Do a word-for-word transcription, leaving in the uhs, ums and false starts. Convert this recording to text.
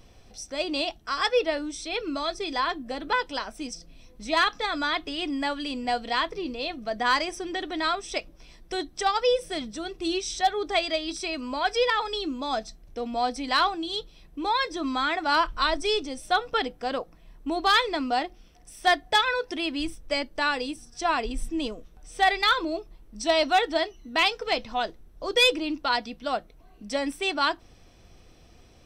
લઈને આવી રહ્યું છે મોજીલા ગરબા ક્લાસીસ, જે આપના માટે નવલી નવરાત્રીને વધારે સુંદર બનાવશે। તો ચોવીસ જૂન થી શરૂ થઈ રહી છે મોજીલાઓની મોજ। તો મોજીલાઓની મોજ માણવા આજે જ સંપર્ક કરો મોબાઈલ નંબર સત્તાણું ત્રેવીસ તેતાળીસ ચાળીસ નેવું। સરનામું જયવર્ધન બેન્ક્વેટ હોલ, ઉદય ગ્રીન પાર્ટી પ્લોટ, જનસેવા